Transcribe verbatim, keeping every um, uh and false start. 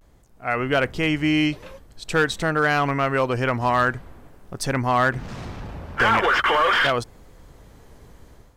Alright, we've got a K V. His turret's turned around. We might be able to hit him hard. Let's hit him hard. Dang that it. was close. That was...